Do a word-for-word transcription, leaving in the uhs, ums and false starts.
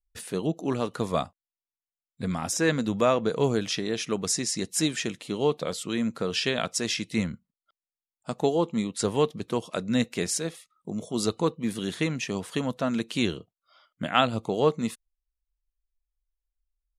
פירוק ולהרכבה. למעשה מדובר באוהל שיש לו בסיס יציב של קירות עשויים קרשי עצי שיטים. הקורות מיוצבות בתוך אדני כסף ומחוזקות בבריחים שהופכים אותן לקיר. מעל הקורות נפ...